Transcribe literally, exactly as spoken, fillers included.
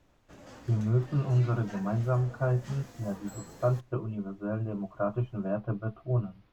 Wir müssen unsere Gemeinsamkeiten, ja die Substanz der universellen demokratischen Werte betonen.